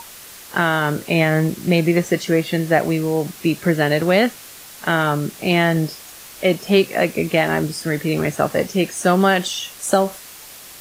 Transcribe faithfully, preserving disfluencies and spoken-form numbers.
um, and maybe the situations that we will be presented with. Um, and it take, again, I'm just repeating myself. It takes so much self